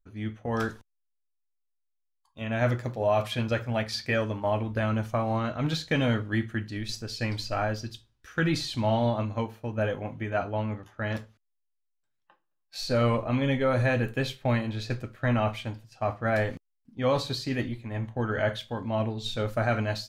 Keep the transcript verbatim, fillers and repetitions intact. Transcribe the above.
the viewport. And I have a couple options. I can like scale the model down if I want. I'm just gonna reproduce the same size. It's pretty small. I'm hopeful that it won't be that long of a print. So I'm gonna go ahead at this point and just hit the print option at the top right. You'll also see that you can import or export models. So if I have an S